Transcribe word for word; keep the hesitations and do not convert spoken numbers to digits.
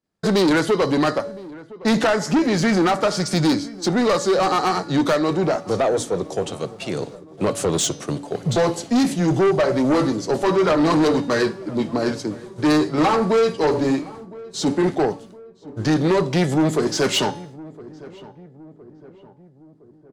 me in respect of the matter. He can give his reason after sixty days. Supreme Court say, uh, uh, uh, you cannot do that. But that was for the Court of Appeal, not for the Supreme Court. But if you go by the wordings, unfortunately I'm not here with my with my the language of the Supreme Court did not give room for exception.